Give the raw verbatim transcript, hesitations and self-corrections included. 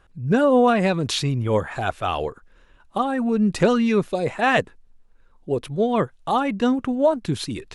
No, I haven't seen your half hour. I wouldn't tell you if I had. What's more, I don't want to see it.